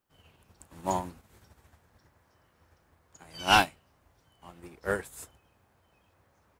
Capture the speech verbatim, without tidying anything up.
among I and I on the earth.